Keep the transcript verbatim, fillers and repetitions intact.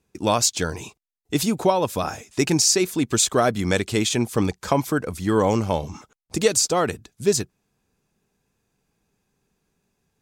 loss journey. If you qualify, they can safely prescribe you medication from the comfort of your own home. To get started, visit